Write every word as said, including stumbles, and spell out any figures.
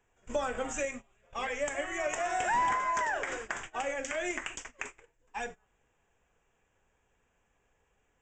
Come on, come sing. All right, yeah, here we go. Yeah! Are you guys ready? I